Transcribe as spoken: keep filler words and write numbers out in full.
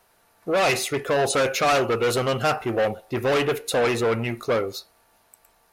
Rice recalls her childhood as an unhappy one, devoid of toys or new clothes.